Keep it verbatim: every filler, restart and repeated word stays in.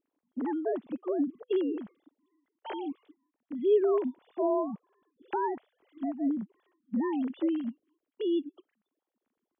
Number sequence is eight zero four five seven nine three eight.